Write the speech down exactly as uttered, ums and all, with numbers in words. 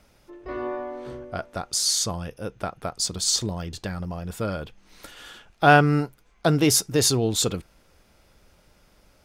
at that side, at that that sort of slide down a minor third. Um, and this this is all sort of